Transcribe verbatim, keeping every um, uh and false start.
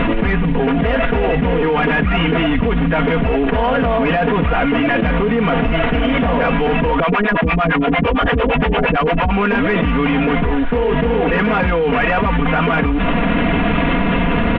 You wanna see me good tabe bolo mira tu samina taturi mapiti tabo boga mwana kumana tabo pamona veli uri mutu ema yo bali ababuta maru